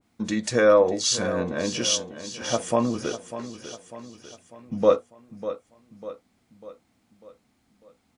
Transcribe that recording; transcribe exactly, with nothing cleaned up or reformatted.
details and, and just have fun with it. But, but, but, but, but,